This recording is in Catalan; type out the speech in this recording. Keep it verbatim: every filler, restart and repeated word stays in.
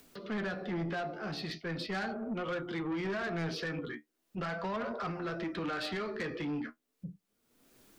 Per activitat assistencial no retribuïda en el centre, d'acord amb la titulació que tinga.